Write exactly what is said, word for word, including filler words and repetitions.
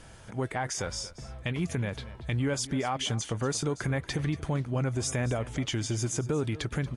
network access, and Ethernet, and U S B options for versatile connectivity. Point one of the standout features is its ability to print